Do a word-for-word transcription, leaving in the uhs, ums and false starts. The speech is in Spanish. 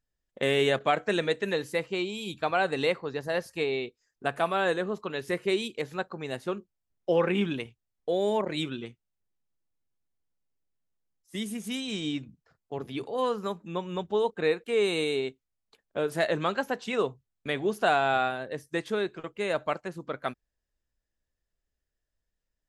Eh, y aparte le meten el C G I y cámara de lejos. Ya sabes que la cámara de lejos con el C G I es una combinación horrible. Horrible. Sí, sí, sí. y, Por Dios, no, no, no puedo creer que. O sea, el manga está chido. Me gusta. Es, de hecho, creo que aparte es súper